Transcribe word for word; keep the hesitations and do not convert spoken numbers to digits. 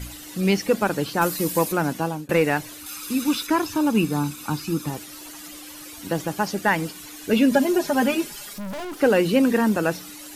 més que per deixar el seu poble natal enrere i buscar-se la vida a ciutat. Des de fa set anys, l'Ajuntament de Sabadell vol que la gent gran de les